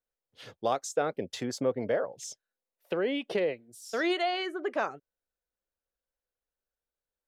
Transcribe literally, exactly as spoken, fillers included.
Lock, Stock, and Two Smoking Barrels. Three Kings. Three days of the con.